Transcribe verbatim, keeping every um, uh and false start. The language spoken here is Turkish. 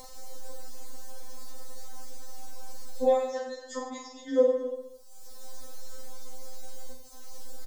Bu yöntem beni çok etkiliyor.